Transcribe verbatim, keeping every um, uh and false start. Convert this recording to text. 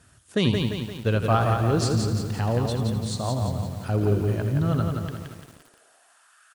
Think that if I had listened to the talisman of Solomon, I would have none of it.